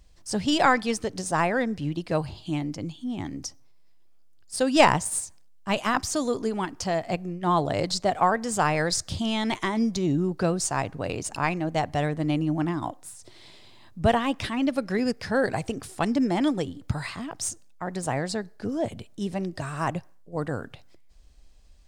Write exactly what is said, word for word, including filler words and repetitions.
So he argues that desire and beauty go hand in hand. So yes, I absolutely want to acknowledge that our desires can and do go sideways. I know that better than anyone else. But I kind of agree with Kurt. I think fundamentally, perhaps our desires are good, even God ordered.